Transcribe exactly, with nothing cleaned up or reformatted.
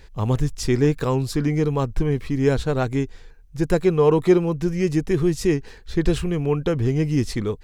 আমাদের ছেলে কাউন্সেলিংয়ের মাধ্যমে ফিরে আসার আগে যে তাকে নরকের মধ্যে দিয়ে যেতে হয়েছে সেটা শুনে মনটা ভেঙে গিয়েছিল।